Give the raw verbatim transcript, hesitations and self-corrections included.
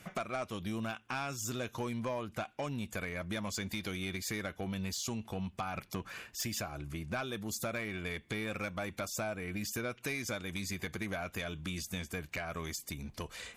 Ha parlato di una A S L coinvolta ogni tre. Abbiamo sentito ieri sera come nessun comparto si salvi, dalle bustarelle per bypassare liste d'attesa alle visite private al business del caro estinto.